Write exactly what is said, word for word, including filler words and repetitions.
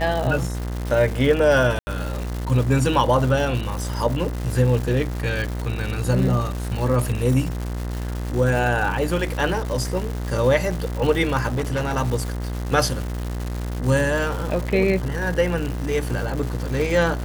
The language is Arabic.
اه بس فجينا كنا بننزل مع بعض بقى مع صحابنا زي ما قلت لك. آه، كنا امم نزلنا في مره في النادي. وعايز اقول لك انا اصلا كواحد عمري ما حبيت ان انا العب باسكت مثلا. و اوكي. يعني انا دايما ليا في الالعاب القتاليه